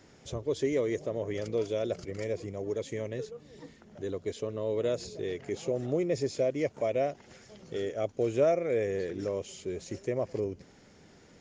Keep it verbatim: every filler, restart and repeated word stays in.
San José, y hoy estamos viendo ya las primeras inauguraciones de lo que son obras eh, que son muy necesarias para eh, apoyar eh, los eh, sistemas productivos.